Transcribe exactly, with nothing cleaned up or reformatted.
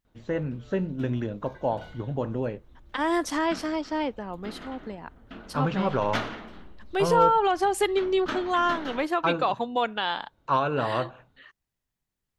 เส้นเส้นเหลืองๆกรอบๆอยู่ข้างบนด้วยอ่าใช่ใช่ใช่แต่เราไม่ชอบเลยอะชอเอาบไหมไม่ชอบเหรอเอไม่ชอบอเราชอบเส้นนิ่มๆข้างล่างอะไม่ชอบมีเกาะเอาข้างบนอะอ๋อเหรอ